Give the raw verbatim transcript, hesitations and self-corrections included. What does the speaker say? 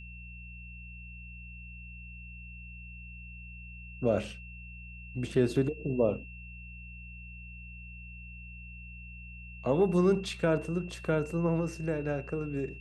Var. Bir şey söyleyeyim mi? Var. Ama bunun çıkartılıp çıkartılmamasıyla alakalı bir